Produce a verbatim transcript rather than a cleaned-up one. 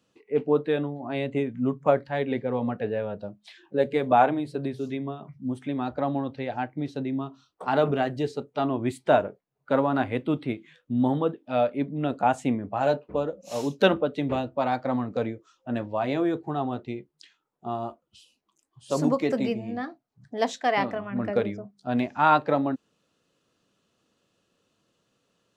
એ પોતેનું અહીંયાથી લૂંટફાટ થાય એટલે કરવા માટે જ આવ્યા હતા. એટલે કે બારમી સદી સુધીમાં મુસ્લિમ આક્રમણો થઈ, આઠમી સદીમાં આરબ રાજ્ય સત્તાનો વિસ્તાર કરવાના હેતુથી મોહમ્મદ ઇબ્ન કાસિમે ભારત પર ઉત્તર પશ્ચિમ ભારત પર આક્રમણ કર્યું અને વાયવ્ય ખૂણામાંથી સબુકેતીના લશ્કરે આક્રમણ કર્યું અને આ આક્રમણ